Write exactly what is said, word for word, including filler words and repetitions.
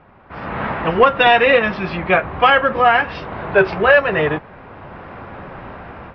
And what that is, is you've got fiberglass that's laminated